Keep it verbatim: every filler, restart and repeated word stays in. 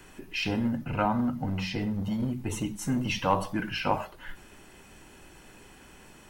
Shen Rang und Shen Di besitzen die Staatsbürgerschaft.